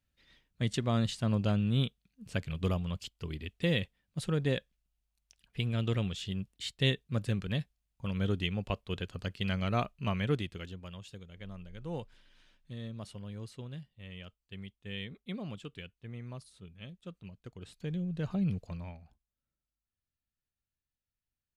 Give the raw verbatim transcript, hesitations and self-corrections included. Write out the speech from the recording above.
まあ、一番下の段にさっきのドラムのキットを入れて、まあ、それでフィンガードラム し, して、まあ、全部ねこのメロディーもパッドで叩きながら、まあ、メロディーとか順番に押していくだけなんだけど、えー、まあその様子をね、えー、やってみて、今もちょっとやってみますね。ちょっと待って、これステレオで入るのかな？